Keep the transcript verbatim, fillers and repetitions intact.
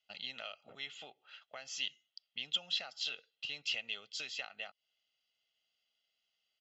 因而恢复关系。明中下至，听钱流至下量。